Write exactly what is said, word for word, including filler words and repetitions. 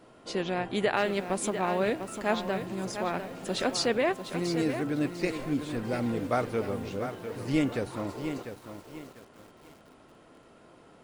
że idealnie pasowały. Każda wniosła coś od siebie. Film jest zrobiony technicznie dla mnie bardzo dobrze. Zdjęcia są.